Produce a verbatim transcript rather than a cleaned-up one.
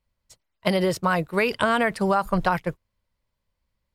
And it is my great honor to welcome Doctor